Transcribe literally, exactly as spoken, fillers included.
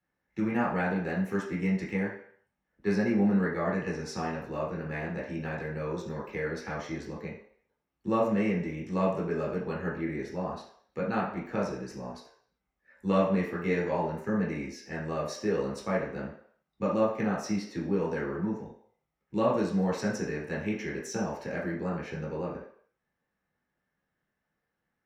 Do we not rather then first begin to care? Does any woman regard it as a sign of love in a man that he neither knows nor cares how she is looking? Love may indeed love the beloved when her beauty is lost, but not because it is lost. Love may forgive all infirmities, and love still in spite of them, but love cannot cease to will their removal. Love is more sensitive than hatred itself to every blemish in the beloved.